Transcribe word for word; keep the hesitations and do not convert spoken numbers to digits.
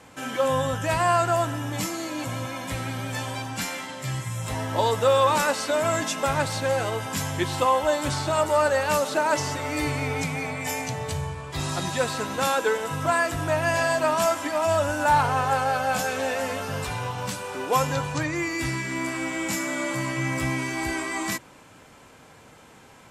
Go down on me. Although I search myself, it's always someone else I see. I'm just another fragment of your life, wonder-free.